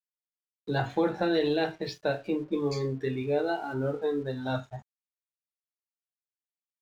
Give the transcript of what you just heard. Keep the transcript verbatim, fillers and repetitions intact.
La fuerza de enlace está íntimamente ligada al orden de enlace.